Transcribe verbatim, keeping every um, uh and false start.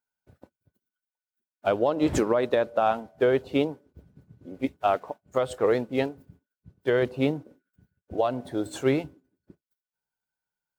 I want you to write that down, thirteen, uh, First Corinthians thirteen, one to three.